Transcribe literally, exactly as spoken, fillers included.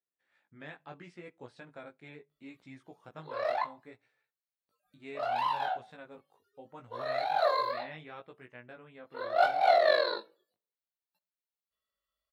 میں ابھی سے ایک کوشچن کر کے ایک چیز کو ختم کر دیتا ہوں کہ یہ میرا کوشچن اگر اوپن ہو رہا ہے میں یا تو پریٹینڈر ہوں یا پھر